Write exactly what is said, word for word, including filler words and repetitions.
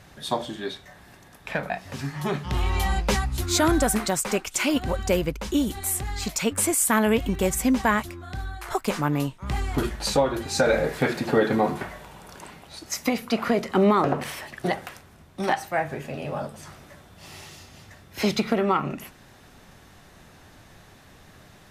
Sausages. Correct. Sian doesn't just dictate what David eats. She takes his salary and gives him back pocket money. We've decided to set it at fifty quid a month. It's fifty quid a month? No, that's for everything he wants. fifty quid a month?